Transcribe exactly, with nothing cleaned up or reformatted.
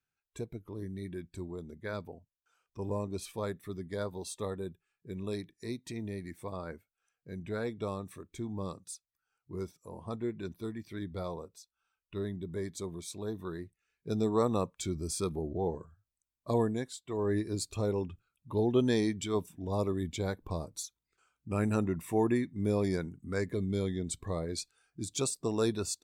typically needed to win the gavel. The longest fight for the gavel started in late eighteen eighty-five and dragged on for two months, with one hundred thirty-three ballots during debates over slavery in the run-up to the Civil War. Our next story is titled Golden Age of Lottery Jackpots. nine hundred forty million Mega Millions prize is just the latest